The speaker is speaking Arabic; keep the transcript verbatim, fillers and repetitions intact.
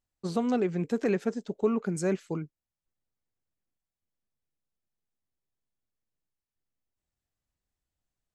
نظمنا الايفنتات اللي فاتت وكله كان زي الفل.